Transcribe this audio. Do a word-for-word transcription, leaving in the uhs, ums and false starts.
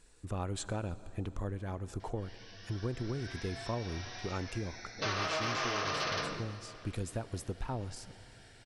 Varus got up and departed out of the court, and went away the day following to Antioch, where his usual residence was, because that was the palace